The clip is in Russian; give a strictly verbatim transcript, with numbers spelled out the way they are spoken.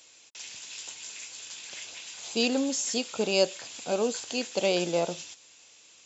фильм секрет русский трейлер